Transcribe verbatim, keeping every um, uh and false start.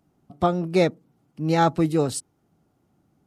panggep ni Apo Diyos.